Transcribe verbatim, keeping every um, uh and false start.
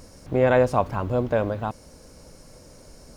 มีอะไรจะสอบถามเพิ่มเติมไหมครับ